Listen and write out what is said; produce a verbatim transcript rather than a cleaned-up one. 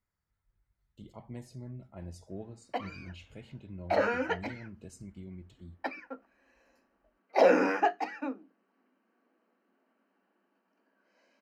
Die Abmessungen eines Rohres und die entsprechenden Normen definieren dessen Geometrie.